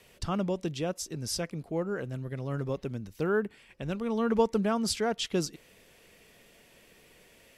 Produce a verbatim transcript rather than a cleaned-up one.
ton about the Jets in the second quarter, and then we're going to learn about them in the third, and then we're going to learn about them down the stretch, because